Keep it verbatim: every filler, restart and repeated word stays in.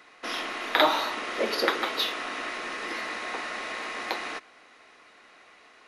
Oh, thanks so much.